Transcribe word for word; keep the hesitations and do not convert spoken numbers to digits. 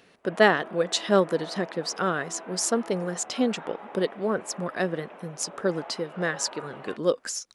But that which held the detective's eyes was something less tangible but at once more evident than superlative masculine good looks.